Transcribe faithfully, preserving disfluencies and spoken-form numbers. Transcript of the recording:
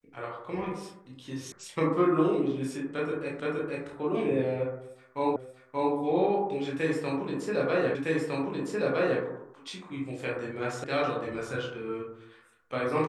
Alors, comment expliquer ça? C'est un peu long, mais je vais essayer de pas t- être, pas t- être trop long. Mais euh, en, en gros, donc j'étais à Istanbul et tu sais, là-bas, il y a, j'étais à Istanbul et tu sais, là-bas, il y a beaucoup de boutiques où ils vont faire des massages, genre des massages de. Par exemple,